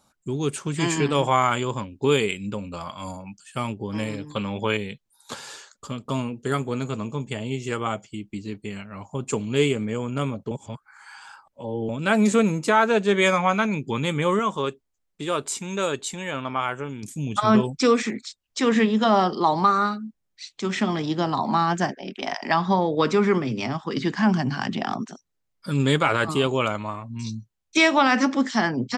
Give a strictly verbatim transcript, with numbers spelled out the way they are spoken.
如果出去吃的话又很贵，嗯、你懂的，嗯，不像国内可能会，嗯、可更不像国内可能更便宜一些吧，比比这边，然后种类也没有那么多。哦，那你说你家在这边的话，那你国内没有任何比较亲的亲人了吗？还是你父母亲都？嗯，就是就是一个老妈，就剩了一个老妈在那边，然后我就是每年回去看看她这样子。嗯，没把她接嗯，过来吗？嗯。接过来他不肯，他